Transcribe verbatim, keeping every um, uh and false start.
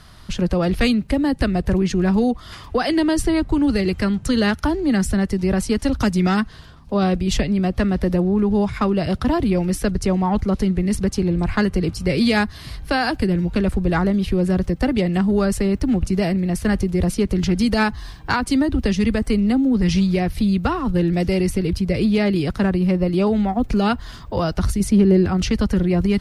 عشرة وألفين كما تم الترويج له، وإنما سيكون ذلك انطلاقا من السنة الدراسية القادمة. وبشأن ما تم تداوله حول إقرار يوم السبت يوم عطلة بالنسبة للمرحلة الابتدائية، فأكد المكلف بالإعلام في وزارة التربية أنه سيتم ابتداء من السنة الدراسية الجديدة اعتماد تجربة نموذجية في بعض المدارس الابتدائية لإقرار هذا اليوم عطلة وتخصيصه للأنشطة الرياضية